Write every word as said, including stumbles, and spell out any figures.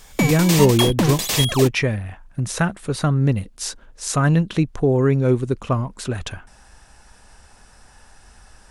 The young lawyer dropped into a chair and sat for some minutes, silently poring over the clerk's letter.